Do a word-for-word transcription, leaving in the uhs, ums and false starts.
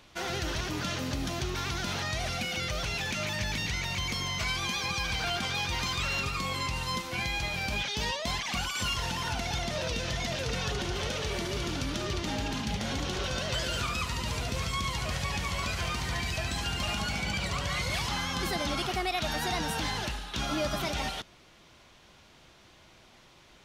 嘘で塗り固められた空の下、産み落とされた